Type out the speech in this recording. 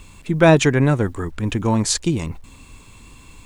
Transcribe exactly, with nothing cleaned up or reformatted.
He badgered another group into going skiing.